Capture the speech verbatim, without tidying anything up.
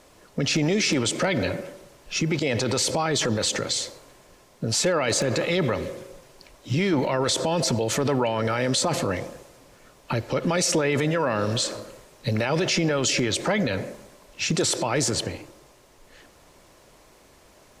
When she knew she was pregnant, she began to despise her mistress. Then Sarai said to Abram, "You are responsible for the wrong I am suffering. I put my slave in your arms, and now that she knows she is pregnant, she despises me."